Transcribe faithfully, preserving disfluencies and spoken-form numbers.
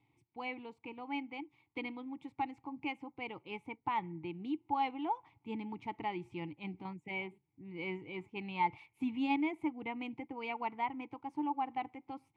pueblos que lo venden, tenemos muchos panes con queso, pero ese pan de mi pueblo tiene mucha tradición, entonces es, es genial. Si vienes, seguramente te voy a guardar, me toca solo guardarte tos-